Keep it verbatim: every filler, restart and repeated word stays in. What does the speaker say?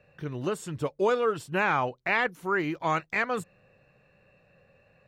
can listen to Oilers Now ad-free on Amazon.